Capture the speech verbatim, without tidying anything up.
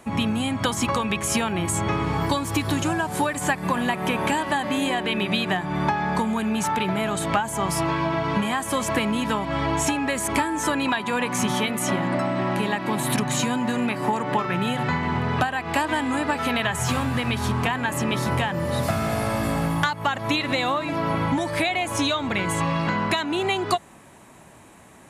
Sentimientos y convicciones constituyó la fuerza con la que cada día de mi vida, como en mis primeros pasos, me ha sostenido sin descanso ni mayor exigencia que la construcción de un mejor porvenir para cada nueva generación de mexicanas y mexicanos. A partir de hoy, mujeres y hombres, caminen con